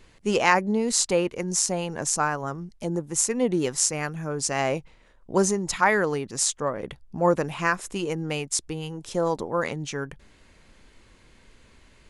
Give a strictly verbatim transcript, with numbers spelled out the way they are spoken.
The Agnew State Insane Asylum in the vicinity of San Jose was entirely destroyed, more than half the inmates being killed or injured.